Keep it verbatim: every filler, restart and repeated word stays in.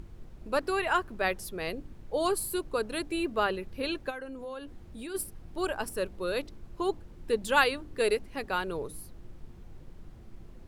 بطور اکھ بیٹسمین، اوس سُہ قۄدرتی بالہِ ٹھِل کڑن وول یُس پُر اثر پٲٹھۍ ہُک تہٕ ڈرائیو کٔرِتھ ہٮ۪کان اوس۔